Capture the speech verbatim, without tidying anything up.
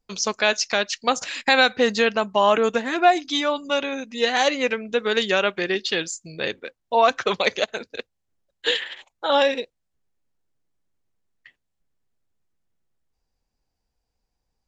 Sokağa çıkar çıkmaz hemen pencereden bağırıyordu. Hemen giy onları diye her yerimde böyle yara bere içerisindeydi. O aklıma geldi. Ay